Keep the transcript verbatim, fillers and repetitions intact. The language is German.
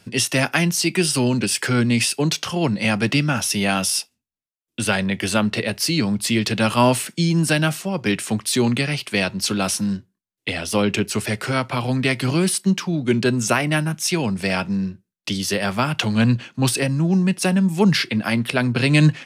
ist der einzige Sohn des Königs und Thronerbe Demasias. Seine gesamte Erziehung zielte darauf, ihn seiner Vorbildfunktion gerecht werden zu lassen. Er sollte zur Verkörperung der größten Tugenden seiner Nation werden. Diese Erwartungen muss er nun mit seinem Wunsch in Einklang bringen,